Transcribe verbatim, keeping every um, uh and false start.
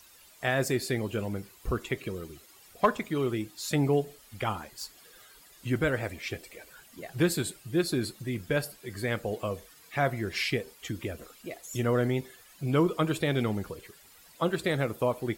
as a single gentleman, particularly, particularly single guys, you better have your shit together. Yeah. This is this is the best example of have your shit together. Yes. You know what I mean? Know, understand the nomenclature. Understand how to thoughtfully